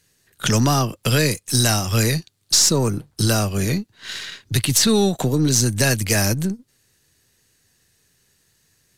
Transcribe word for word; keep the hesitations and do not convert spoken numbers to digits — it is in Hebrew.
כלומר, רה, לה, רה, סול, לה, רה. בקיצור, קוראים לזה דד גד.